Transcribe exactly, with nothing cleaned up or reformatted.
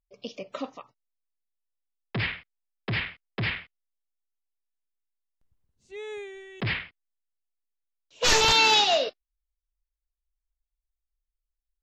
echt den Kopf ab.